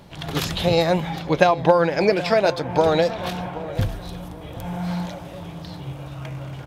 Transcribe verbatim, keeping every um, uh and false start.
this can without burning. I'm gonna try not to burn it.